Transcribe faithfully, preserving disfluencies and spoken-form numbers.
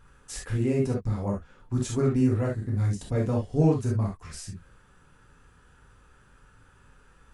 create a power which will be recognized by the whole democracy.